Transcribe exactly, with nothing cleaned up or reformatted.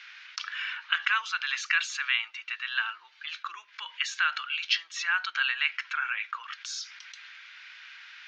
A causa delle scarse vendite dell'album, il gruppo è stato licenziato dall'Elektra Records.